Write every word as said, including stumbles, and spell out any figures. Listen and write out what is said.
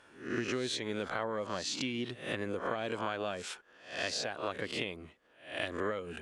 Rejoicing in the power of my steed and in the pride of my life, I sat like a king and rode.